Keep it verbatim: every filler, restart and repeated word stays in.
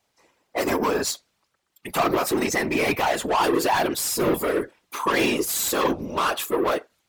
And it was, you talk about some of these N B A guys, why was Adam Silver praised so much for what